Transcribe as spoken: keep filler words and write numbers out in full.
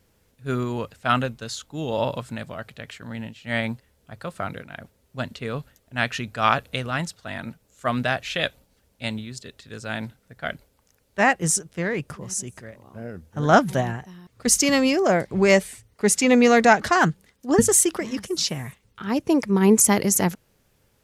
who founded the School of Naval Architecture and Marine Engineering, my co-founder and I went to, and actually got a lines plan from that ship and used it to design the card. That is a very cool that secret. Cool. I love that. Christina Mueller with Christina Mueller dot com. What is a secret yes. you can share? I think mindset is everything.